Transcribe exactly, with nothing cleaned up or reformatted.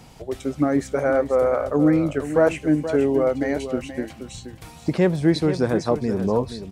which is nice to have uh, a range of freshmen to uh, master's students. The campus resource that has helped me the most